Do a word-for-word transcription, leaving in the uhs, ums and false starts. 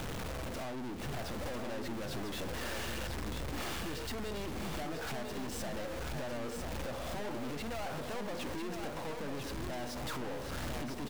That's all you need. That's an organizing resolution. There's too many Democrats in the Senate that are the whole, because you know, the filibuster is the corporate's best tool. Because